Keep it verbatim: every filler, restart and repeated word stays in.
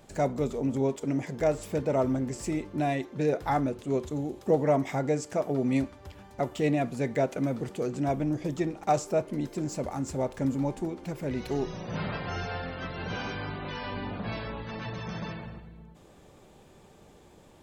ካብ ገዝኦም ዝወፁ ንምሕጋዝ ፌደራል መንግስቲ ናይ ብዓመት ዝወፁ ፕሮግራም ሓገዝ ከቕውም እዩ ኣብ ኬንያ ብዘጋጠመ ብርቱዕ ዝናብን ውሕጅን ኣስታት مئة وسبعة ሰባት ከም ዝሞቱ ተፈሊጡ